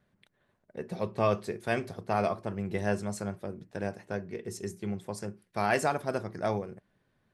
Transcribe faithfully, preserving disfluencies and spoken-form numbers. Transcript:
تحطها ت- فاهم، تحطها على اكتر من جهاز مثلا، فبالتالي هتحتاج اس اس دي منفصل. فعايز اعرف هدفك الاول.